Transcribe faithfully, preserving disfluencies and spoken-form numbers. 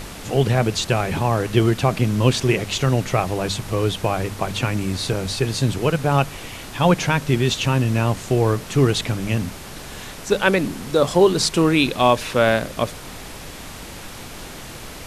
Old habits die hard. They were talking mostly external travel, I suppose, by, by Chinese uh, citizens. What about how attractive is China now for tourists coming in? So, I mean, the whole story of, uh, of